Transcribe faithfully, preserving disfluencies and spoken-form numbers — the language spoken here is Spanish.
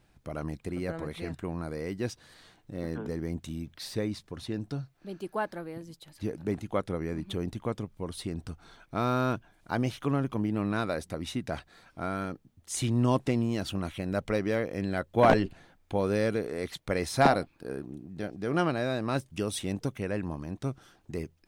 parametría, por ejemplo, una de ellas, eh, uh-huh. del veintiséis por ciento. veinticuatro habías dicho. veinticuatro había dicho, uh-huh. veinticuatro por ciento. Ah, a México no le convino nada esta visita. Ah, si no tenías una agenda previa en la cual poder expresar, eh, de, de una manera, además, yo siento que era el momento de